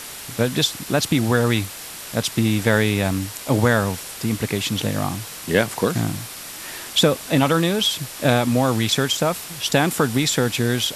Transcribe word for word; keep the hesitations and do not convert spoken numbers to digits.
But just let's be wary. Let's be very um, aware of the implications later on. Yeah, of course. Uh, so in other news, uh, more research stuff. Stanford researchers